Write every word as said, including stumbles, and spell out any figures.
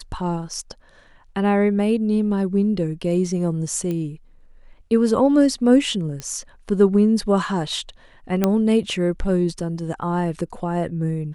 passed, and I remained near my window gazing on the sea. It was almost motionless, for the winds were hushed, and all nature reposed under the eye of the quiet moon.